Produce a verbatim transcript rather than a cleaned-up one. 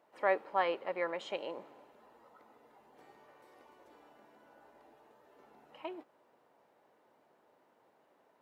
throat plate of your machine. Okay.